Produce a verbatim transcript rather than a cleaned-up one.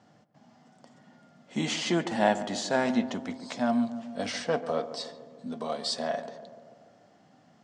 "He should have decided to become a shepherd," the boy said.